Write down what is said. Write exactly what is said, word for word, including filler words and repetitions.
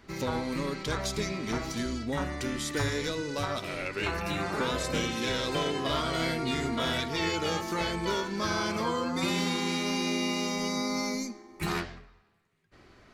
Phone or texting if you want to stay alive. If you cross the yellow line, you might hit a friend of mine or me.